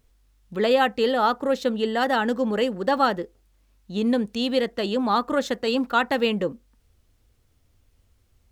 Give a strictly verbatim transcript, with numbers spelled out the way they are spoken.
விளையாட்டில் ஆக்ரோஷம் இல்லாத அணுகுமுறை உதவாது. இன்னும் தீவிரத்தையும் ஆக்ரோஷத்தையும் காட்ட வேண்டும்.